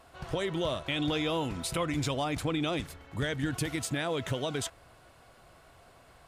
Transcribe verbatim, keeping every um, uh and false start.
Puebla and León starting July twenty-ninth. Grab your tickets now at Columbus.